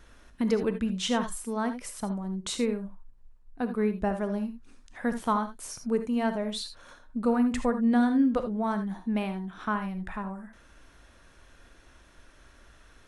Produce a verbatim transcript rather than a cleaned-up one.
And it would be just like someone, too, agreed Beverly, her thoughts, with the others, going toward none but one man high in power.